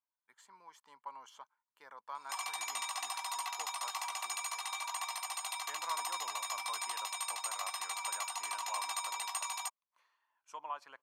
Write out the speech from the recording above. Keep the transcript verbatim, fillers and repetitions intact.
Esimerkiksi muistiinpanoissa kerrotaan näistä hyvin yksityiskohtaisista suunnitelmista. Kenraali Jodl antoi tiedot operaatioista ja niiden valmisteluista. Suomalaisille